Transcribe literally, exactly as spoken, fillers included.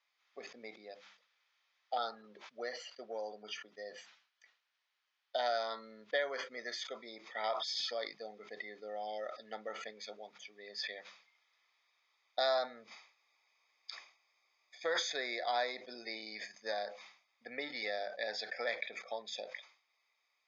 with the media and with the world in which we live. Um, bear with me, this is going to be perhaps a slightly longer video. There are a number of things I want to raise here. Um, firstly, I believe that the media as a collective concept